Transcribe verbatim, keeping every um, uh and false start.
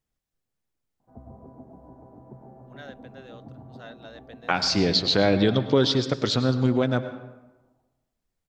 Una depende de otra. O sea, la dependencia. Así es, o sea, yo no puedo decir esta persona es muy buena